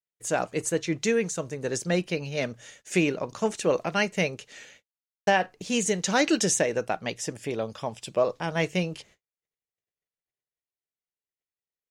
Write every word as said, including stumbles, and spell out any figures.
itself. It's that you're doing something that is making him feel uncomfortable. And I think that he's entitled to say that that makes him feel uncomfortable. And I think